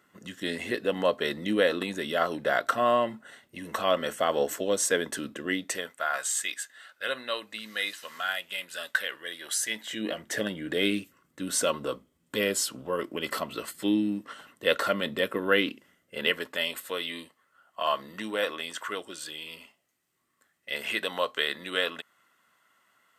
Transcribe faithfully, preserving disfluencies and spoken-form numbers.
You can hit them up at new at leans at yahoo dot com. You can call them at five oh four, seven two three, one oh five six. Let them know D-Mace from Mind Games Uncut Radio sent you. I'm telling you, they do some of the best work when it comes to food. They'll come and decorate and everything for you. Um, New at Leans Creole Cuisine. And hit them up at New at Leans.